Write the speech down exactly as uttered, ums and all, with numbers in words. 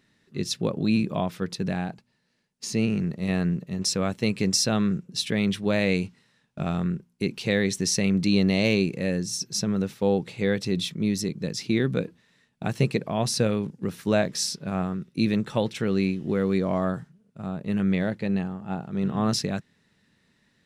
It's what we offer to that scene. And and so I think in some strange way, um, it carries the same D N A as some of the folk heritage music that's here, but I think it also reflects um, even culturally where we are uh, in America now. I, I mean, honestly, I